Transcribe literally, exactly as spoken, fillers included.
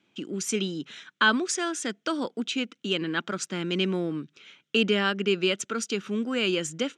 úsilí a musel se toho učit jen naprosté minimum. Idea, kdy věc prostě funguje, je zde v